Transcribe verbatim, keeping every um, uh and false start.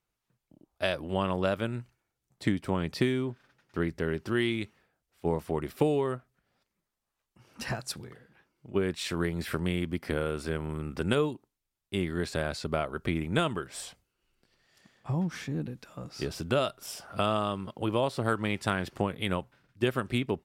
at one eleven, two twenty-two, three thirty-three, four forty-four. That's weird. Which rings for me because in the note, Egress asks about repeating numbers. Oh, shit, it does. Yes, it does. Um, we've also heard many times point, you know, different people